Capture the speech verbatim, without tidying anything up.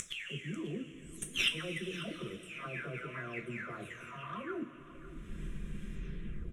If you would like to get in touch with us, I would like to have the